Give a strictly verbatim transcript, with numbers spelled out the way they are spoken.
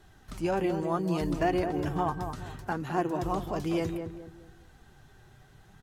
دیار وانین بر اونها ام هر وها خودین